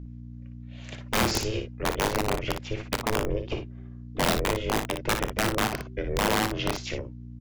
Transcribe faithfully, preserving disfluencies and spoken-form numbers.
Ainsi, le deuxième objectif économique de la mesure était de permettre une meilleure gestion.